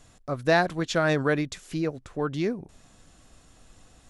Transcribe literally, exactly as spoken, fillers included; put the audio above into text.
of that which I am ready to feel toward you.